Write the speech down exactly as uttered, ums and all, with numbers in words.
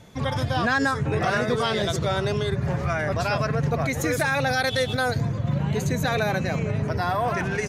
ना ना दुकान है, दुकान है मेरे को बराबर में। तो किस चीज से आग लगा रहे थे इतना, किस चीज से आग लगा रहे थे आप बताओ? दिल्ली